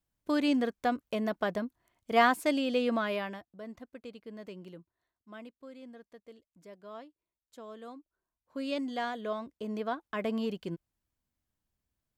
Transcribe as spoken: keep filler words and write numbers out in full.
കുച്ചിപ്പുരി നൃത്തം എന്ന പദം രാസലീലയുമായാണ് ബന്ധപ്പെട്ടിരിക്കുന്നതെങ്കിലും മണിപ്പൂരി നൃത്തത്തിൽ ജഗോയ്, ചോലോം, ഹുയെൻ ല ലോങ് എന്നിവ അടങ്ങിയിരിക്കുന്നു.